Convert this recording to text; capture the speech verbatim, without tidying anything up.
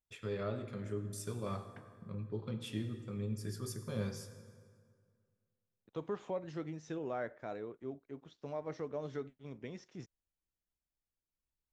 Royale, que é um jogo de celular. É um pouco antigo também, não sei se você conhece. Eu tô por fora de joguinho de celular, cara. Eu, eu, eu costumava jogar uns joguinhos bem esquisitos.